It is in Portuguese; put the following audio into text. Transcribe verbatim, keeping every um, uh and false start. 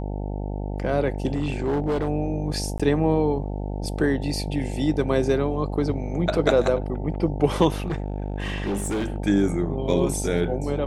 Cara, aquele jogo era um extremo desperdício de vida, mas era uma coisa muito agradável, muito bom, né? Com certeza, falou Nossa, certo. Como era